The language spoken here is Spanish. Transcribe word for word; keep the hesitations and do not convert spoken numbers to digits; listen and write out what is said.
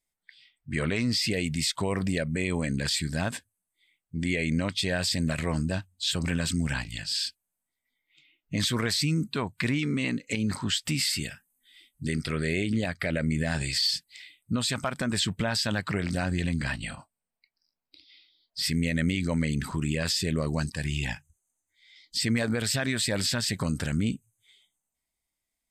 Violencia y discordia veo en la ciudad, día y noche hacen la ronda sobre las murallas. En su recinto crimen e injusticia, dentro de ella calamidades, no se apartan de su plaza la crueldad y el engaño. Si mi enemigo me injuriase, lo aguantaría. Si mi adversario se alzase contra mí,